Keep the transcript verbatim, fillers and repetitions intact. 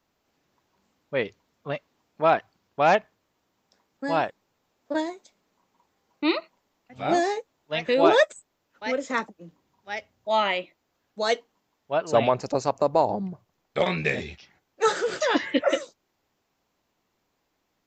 Wait, wait, what? What? What? What? Hmm? What? Link what? What? What is happening? What? Why? What? What? Someone set us up the bomb. Donde?